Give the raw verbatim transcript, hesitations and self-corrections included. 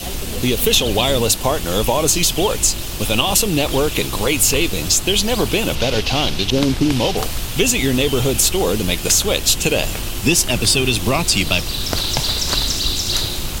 the official wireless partner of Odyssey Sports. With an awesome network and great savings, there's never been a better time to join T-Mobile. Visit your neighborhood store to make the switch today. This episode is brought to you by